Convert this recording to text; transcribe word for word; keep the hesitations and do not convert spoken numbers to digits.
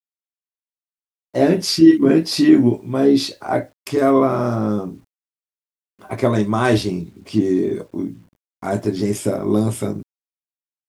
É antigo, é antigo, mas aquela aquela imagem que o a inteligência lança